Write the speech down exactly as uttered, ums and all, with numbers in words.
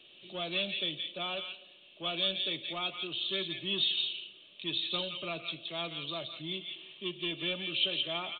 quarenta e quatro serviços que são praticados aqui e devemos chegar